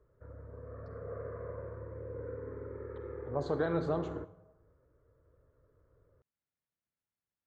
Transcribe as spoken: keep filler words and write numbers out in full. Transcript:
Lass doch gerne zusammenspielen.